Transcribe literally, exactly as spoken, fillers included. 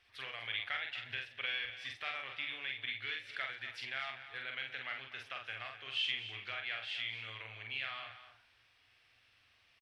americane, ci despre sistarea rotirii unei brigăzi care deținea elemente în mai multe state NATO, și în Bulgaria și în România.